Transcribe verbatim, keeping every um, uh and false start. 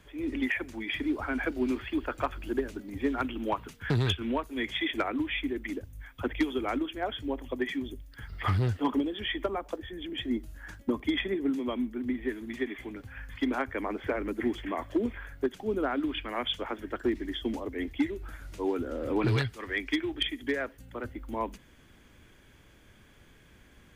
اللي يحبوا يشري، وحنا نحبوا نرسيو ثقافه البيع بالميزان عند المواطن باش المواطن ما يكشيش العلوش شي لا بلا، خاطر كي يوزن العلوش ما يعرفش المواطن قداش يوزن دونك ما نجمش يطلع قداش ينجم يشريه، دونك كي يشريه بالميزان الميزان يكون كيما هكا مع السعر مدروس ومعقول، تكون العلوش ما نعرفش بحسب التقريب اللي يسموا أربعين كيلو ولا ولا واحد وأربعين كيلو باش يتباع براتيكمون